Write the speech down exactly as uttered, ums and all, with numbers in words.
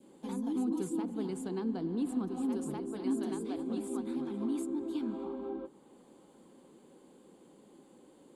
Muchos árboles sonando al mismo tiempo. Muchos árboles sonando al mismo tiempo.